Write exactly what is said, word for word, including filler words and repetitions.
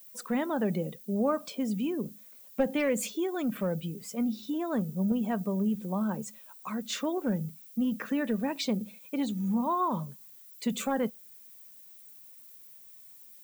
His grandmother did, warped his view. But there is healing for abuse and healing when we have believed lies. Our children need clear direction. It is wrong to try to